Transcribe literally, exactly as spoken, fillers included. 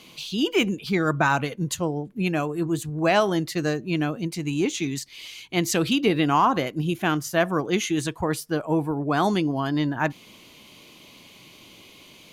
he didn't hear about it until, you know, it was well into the, you know, into the issues. And so he did an audit and he found several issues, of course, the overwhelming one. And I